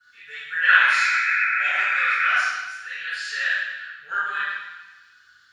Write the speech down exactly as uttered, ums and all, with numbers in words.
They renounce all of those blessings. They have said, we're going to